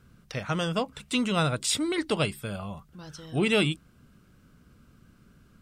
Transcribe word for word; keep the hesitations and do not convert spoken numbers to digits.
하면서 특징 중 하나가 친밀도가 있어요. 맞아요. 오히려 이